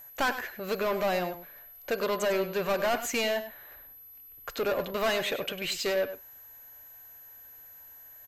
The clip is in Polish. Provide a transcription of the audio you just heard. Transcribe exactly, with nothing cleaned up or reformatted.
Tak wyglądają tego rodzaju dywagacje, które odbywają się oczywiście